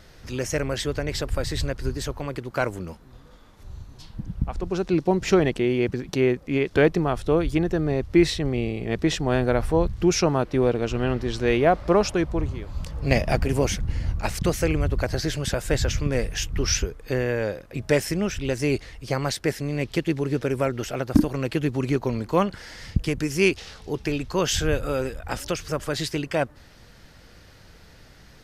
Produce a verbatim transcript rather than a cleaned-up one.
τηλεθέρμανση όταν έχεις αποφασίσει να επιδοτήσεις ακόμα και το κάρβουνο. Αυτό που ζητάτε λοιπόν ποιο είναι, και, και το αίτημα αυτό γίνεται με, επίσημη, με επίσημο έγγραφο του Σωματείου Εργαζομένων της ΔΕΙΑ προς το Υπουργείο. Ναι, ακριβώς. Αυτό θέλουμε να το καταστήσουμε σαφές, ας πούμε, στους ε, υπεύθυνους. Δηλαδή, για μας υπεύθυνοι είναι και το Υπουργείο Περιβάλλοντος, αλλά ταυτόχρονα και το Υπουργείο Οικονομικών. Και επειδή ο τελικός, ε, αυτός που θα αποφασίσει τελικά